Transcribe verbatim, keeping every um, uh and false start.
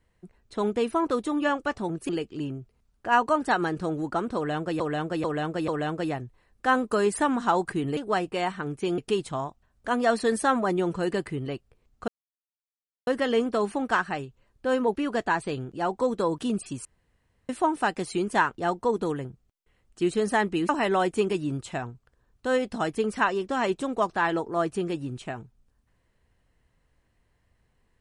從地方到中央，不同之歷練。教江澤民同胡錦濤兩個人，兩個人，兩個人，兩個人更具深厚權力位嘅行政基礎，更有信心運用佢嘅權力。佢佢嘅領導風格係對目標嘅達成有高度堅持，對方法嘅選擇有高度靈。趙春山表示都係內政嘅延長，對台政策亦都係中國大陸內政嘅延長。